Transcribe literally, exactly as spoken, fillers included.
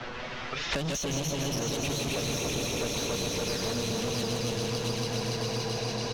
Fences.